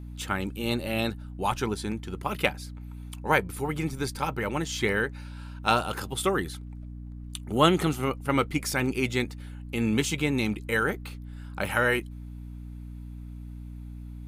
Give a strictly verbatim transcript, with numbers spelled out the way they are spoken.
chime in and watch or listen to the podcast. All right, before we get into this topic, I want to share uh, a couple stories. One comes from, from a peak signing agent in Michigan named Eric. I hired